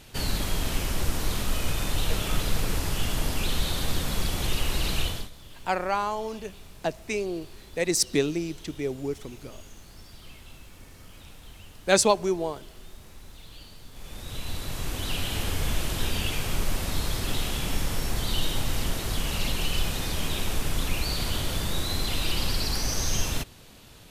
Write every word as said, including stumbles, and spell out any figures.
around a thing that is believed to be a word from God. That's what we want.